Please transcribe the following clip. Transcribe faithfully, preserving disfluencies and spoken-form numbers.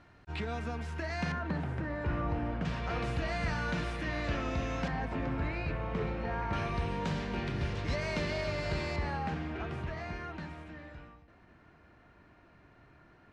'Cause I'm standing still, I'm standing still as you leave me now. Yeah, I'm standing still.